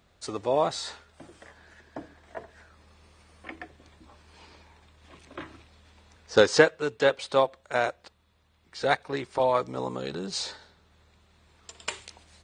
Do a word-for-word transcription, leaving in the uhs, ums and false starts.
to the vise. So set the depth stop at exactly five millimeters.